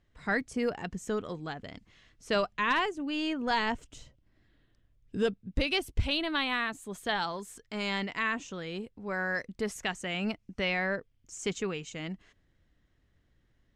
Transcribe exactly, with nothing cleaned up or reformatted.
Part two, episode eleven. So as we left the biggest pain in my ass, Lascelles and Ashley were discussing their situation.